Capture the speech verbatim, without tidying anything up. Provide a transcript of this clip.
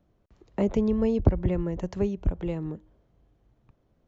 а это не мои проблемы это твои проблемы